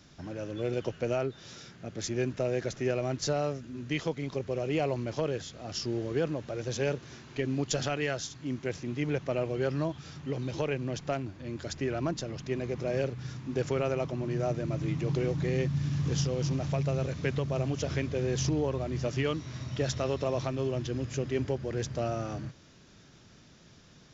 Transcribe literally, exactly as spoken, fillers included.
María Dolores de Cospedal, la presidenta de Castilla-La Mancha, dijo que incorporaría a los mejores a su gobierno. Parece ser que en muchas áreas imprescindibles para el gobierno los mejores no están en Castilla-La Mancha, los tiene que traer de fuera de la Comunidad de Madrid. Yo creo que eso es una falta de respeto para mucha gente de su organización que ha estado trabajando durante mucho tiempo por esta